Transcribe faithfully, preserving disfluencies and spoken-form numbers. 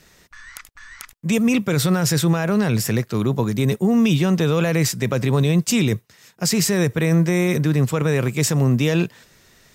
diez mil personas se sumaron al selecto grupo que tiene un millón de dólares de patrimonio en Chile. Así se desprende de un informe de riqueza mundial